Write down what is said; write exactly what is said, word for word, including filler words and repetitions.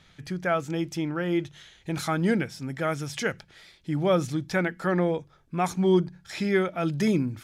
The two thousand eighteen raid in Khan Yunis in the Gaza Strip. He was Lieutenant Colonel Mahmoud Khir al-Din.